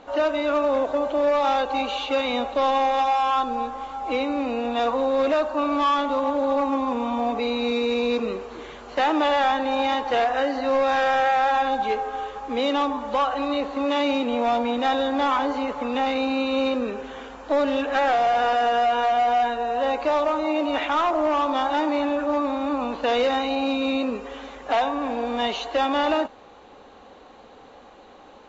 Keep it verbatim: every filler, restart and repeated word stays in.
اتبعوا خطوات الشيطان إنه لكم عدو مبين ثمانية أزواج من الضأن اثنين ومن المعز اثنين قل آذكرين حرم أم الأنثيين أما اشتملت